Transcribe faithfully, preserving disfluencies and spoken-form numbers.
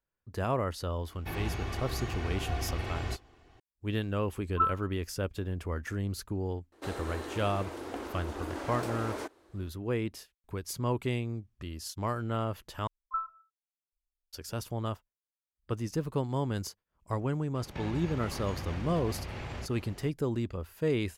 doubt ourselves when faced with tough situations sometimes. We didn't know if we could ever be accepted into our dream school, get the right job, find the perfect partner, lose weight, quit smoking, be smart enough, talented, successful enough. But these difficult moments are when we must believe in ourselves the most so we can take the leap of faith